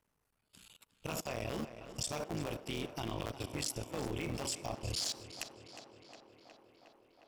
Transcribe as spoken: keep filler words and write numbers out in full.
Rafael es va convertir en el retratista favorit dels papes.